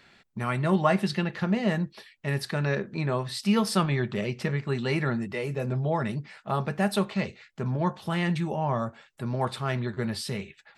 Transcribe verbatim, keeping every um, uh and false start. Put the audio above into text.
Now, I know life is going to come in and it's going to, you know, steal some of your day, typically later in the day than the morning, uh, but that's okay. The more planned you are, the more time you're going to save.